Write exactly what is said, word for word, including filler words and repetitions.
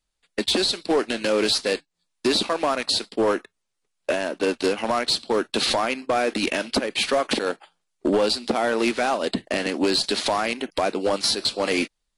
It's just important to notice that this harmonic support, uh, the, the harmonic support defined by the M-type structure was entirely valid, and it was defined by the one six one eight